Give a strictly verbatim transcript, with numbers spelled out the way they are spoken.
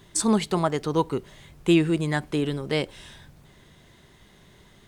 その人まで届くっていう風になっているので、